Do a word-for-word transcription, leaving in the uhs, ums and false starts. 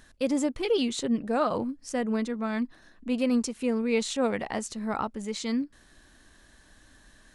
"It is a pity you shouldn't go," said Winterbourne, beginning to feel reassured as to her opposition.